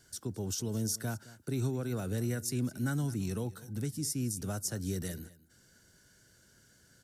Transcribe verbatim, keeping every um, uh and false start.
Biskupov Slovenska prihovorila veriacim na nový rok dvetisícdvadsaťjeden.